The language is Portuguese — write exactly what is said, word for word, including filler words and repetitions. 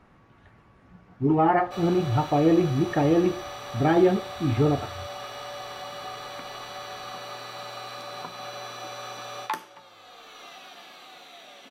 Luara, Anne, Rafaele, Micaele, Brian e Jonathan.